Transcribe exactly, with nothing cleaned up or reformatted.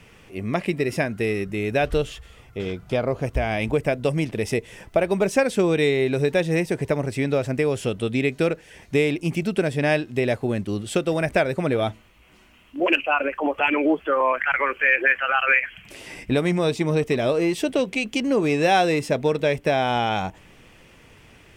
Más que interesante de datos eh, que arroja esta encuesta dos mil trece. Para conversar sobre los detalles de eso es que estamos recibiendo a Santiago Soto, director del Instituto Nacional de la Juventud. Soto, buenas tardes, ¿cómo le va? Buenas tardes, ¿cómo están? Un gusto estar con ustedes en esta tarde. Lo mismo decimos de este lado. Eh, Soto, ¿qué, qué novedades aporta esta